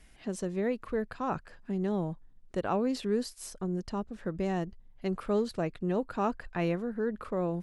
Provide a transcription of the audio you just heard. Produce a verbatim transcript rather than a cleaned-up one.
has a very queer cock, I know, that always roosts on the top of her bed and crows like no cock I ever heard crow.